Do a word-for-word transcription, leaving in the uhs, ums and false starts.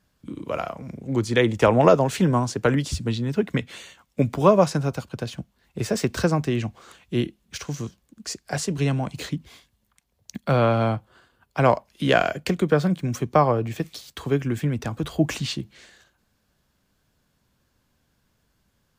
euh, voilà, Godzilla est littéralement là dans le film, hein, c'est pas lui qui s'imagine les trucs, mais on pourrait avoir cette interprétation. Et ça, c'est très intelligent. Et je trouve que c'est assez brillamment écrit. Euh, alors, il y a quelques personnes qui m'ont fait part euh, du fait qu'ils trouvaient que le film était un peu trop cliché.